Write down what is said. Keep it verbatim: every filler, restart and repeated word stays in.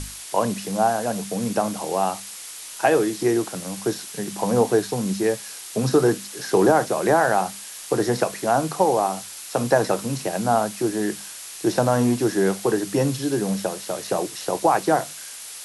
保你平安啊，让你鸿运当头啊。还有一些就可能会朋友会送你一些红色的手链脚链啊，或者是小平安扣啊，上面带个小铜钱呢、啊，就是就相当于就是或者是编织的这种小小小小挂件儿。